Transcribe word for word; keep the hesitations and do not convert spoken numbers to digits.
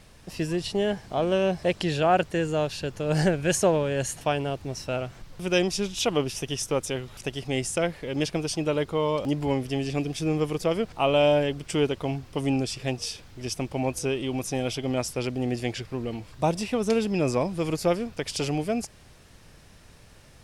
Fizycznie, ale jakieś żarty zawsze, to wesoło jest, fajna atmosfera. Wydaje mi się, że trzeba być w takich sytuacjach, w takich miejscach. Mieszkam też niedaleko, nie byłem w dziewięćdziesiątym siódmym we Wrocławiu, ale jakby czuję taką powinność i chęć gdzieś tam pomocy i umocnienia naszego miasta, żeby nie mieć większych problemów. Bardziej chyba zależy mi na zoo we Wrocławiu, tak szczerze mówiąc.